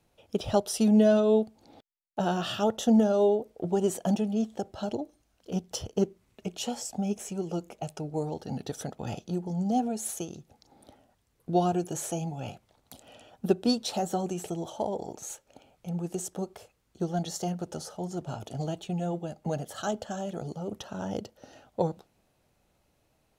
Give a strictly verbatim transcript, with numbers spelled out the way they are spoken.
It helps you know uh, how to know what is underneath the puddle. It, it, it just makes you look at the world in a different way. You will never see water the same way. The beach has all these little holes, and with this book, you'll understand what those holes are about and let you know when, when it's high tide or low tide, or